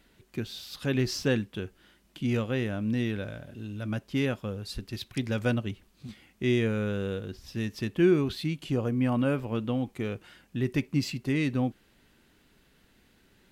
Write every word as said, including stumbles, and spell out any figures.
que ce seraient les Celtes qui auraient amené la, la matière, cet esprit de la vannerie. Et euh, c'est, c'est eux aussi qui auraient mis en œuvre donc, euh, les technicités. Et donc,